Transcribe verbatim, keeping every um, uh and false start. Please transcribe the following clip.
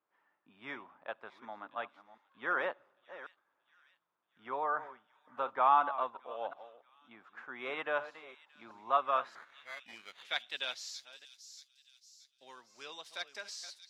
you at this moment. Like, you're it. You're the God of all. You've created us. You love us. You've affected us, or will affect us.